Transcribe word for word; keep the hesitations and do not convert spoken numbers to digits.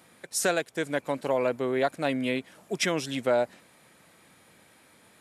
selektywne kontrole były jak najmniej uciążliwe